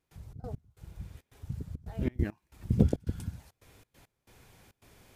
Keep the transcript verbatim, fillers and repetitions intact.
Oh. There you go.